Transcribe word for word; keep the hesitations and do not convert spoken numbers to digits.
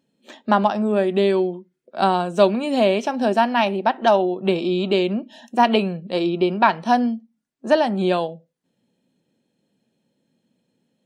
mà mọi người đều uh, giống như thế trong thời gian này thì bắt đầu để ý đến gia đình, để ý đến bản thân rất là nhiều.